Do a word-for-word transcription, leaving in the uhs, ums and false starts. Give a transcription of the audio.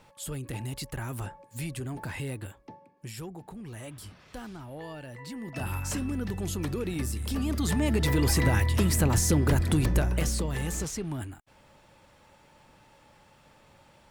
Sua internet trava, vídeo não carrega, jogo com lag. Tá na hora de mudar. Semana do Consumidor Easy, quinhentos mega de velocidade, instalação gratuita. É só essa semana.